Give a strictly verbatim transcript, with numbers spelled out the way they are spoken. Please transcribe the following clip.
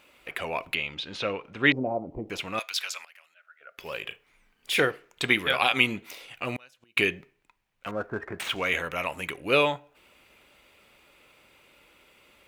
co-op games. And so the reason I haven't picked this one up is because I'm like, I'll never get it played. Sure. To be real. Yeah. I mean, unless we could, unless this could sway her, but I don't think it will.